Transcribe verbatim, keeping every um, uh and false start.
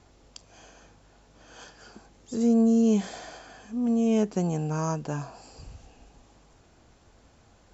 извини мне это не надо